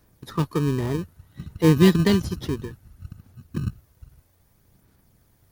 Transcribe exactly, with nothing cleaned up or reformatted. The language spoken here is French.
Le territoire communal est vers d'altitude.